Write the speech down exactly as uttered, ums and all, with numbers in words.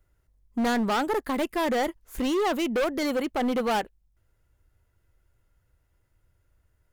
நான் வாங்குற கடைக்காரர் ஃப்ரீயாவே டோர் டெலிவரி பண்ணிடுவார்.